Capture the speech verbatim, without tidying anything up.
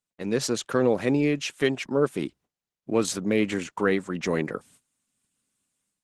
and this is Colonel Heneage Finch Murphy, was the Major's grave rejoinder.